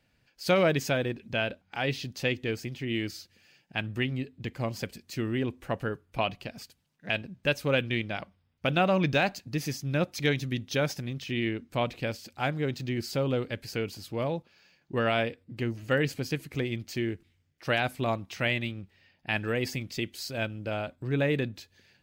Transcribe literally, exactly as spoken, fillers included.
So I decided that I should take those interviews and bring the concept to a real proper podcast. And that's what I'm doing now. But not only that, this is not going to be just an interview podcast. I'm going to do solo episodes as well, where I go very specifically into triathlon training and racing tips and uh, related